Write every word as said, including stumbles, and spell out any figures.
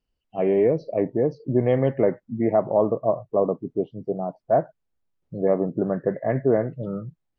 I A S, I P S, you name it, like we have all the uh, cloud applications in our stack. We have implemented end to end in